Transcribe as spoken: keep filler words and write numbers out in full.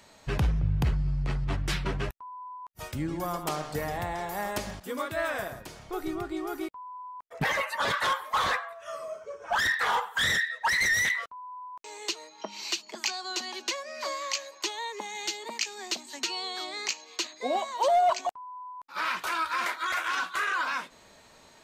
You are my dad. You're my dad. Boogie, woogie, woogie. Bitch, what the fuck? What the fuck? Cause I've already been there, done it, and doing this again. Oh, oh!